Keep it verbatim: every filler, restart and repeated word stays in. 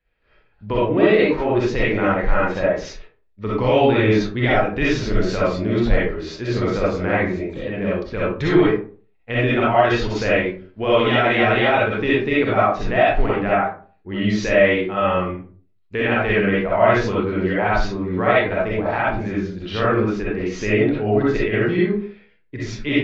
But when a quote is taken out of context, the goal is, we got this is going to sell some newspapers, this is going to sell some magazines, and they'll, they'll do it. And then the artist will say, well, yada, yada, yada. But then think about to that point, Doc, where you say um, they're not there to make the artist look good. You're absolutely right. But I think what happens is the journalists that they send over to interview, it's it